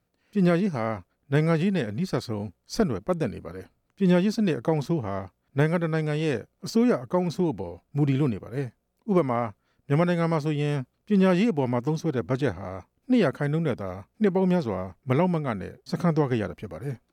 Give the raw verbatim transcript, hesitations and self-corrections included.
ပညာရေးဟာနိုင်ငံရေးနဲ့အနည်းဆုံးဆက်နွယ်ပတ်သက်နေပါတယ်ပညာရေးစနစ်အကောင်းဆုံးဟာနိုင်ငံတစ်နိုင်ငံရဲ့အစိုးရအကောင်းဆုံးအပေါ်မူတည်လို့နေပါတယ်ဥပမာမြန်မာနိုင်ငံမှာဆိုရင်ပညာရေးအပေါ်မှာသုံးစွဲတဲ့ဘတ်ဂျက်ဟာနှစ်ရာခိုင်နှုန်းနဲ့သာနှစ်ပေါင်းများစွာမလောက်မငှနဲ့စခန်းသွားခဲ့ရတာဖြစ်ပါတယ်